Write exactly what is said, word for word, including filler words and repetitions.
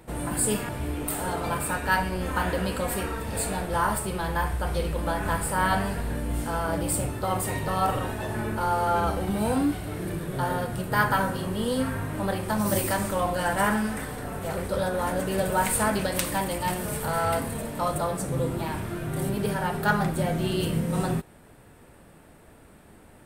Masih uh, merasakan pandemi covid sembilan belas di mana terjadi pembatasan uh, di sektor-sektor uh, umum. Uh, kita tahun ini pemerintah memberikan kelonggaran ya untuk leluasa, lebih leluasa dibandingkan dengan uh, tahun-tahun sebelumnya. Dan ini diharapkan menjadi momentum